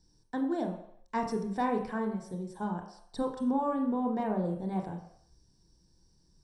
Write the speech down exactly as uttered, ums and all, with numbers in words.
And Will, out of the very kindness of his heart, talked more and more merrily than ever.